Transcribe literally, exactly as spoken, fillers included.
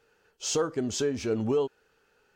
Circumcision will